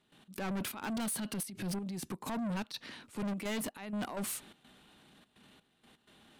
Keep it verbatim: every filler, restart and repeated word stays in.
damit veranlasst hat, dass die Person, die es bekommen hat, von dem Geld einen auf